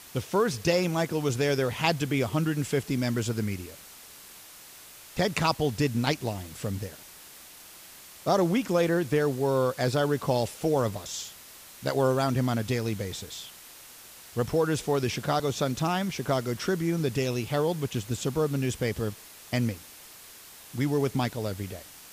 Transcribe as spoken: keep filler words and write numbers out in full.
The first day Michael was there, there had to be one hundred fifty members of the media. Ted Koppel did Nightline from there. About a week later, there were, as I recall, four of us that were around him on a daily basis. Reporters for the Chicago Sun-Times, Chicago Tribune, the Daily Herald, which is the suburban newspaper, and me. We were with Michael every day.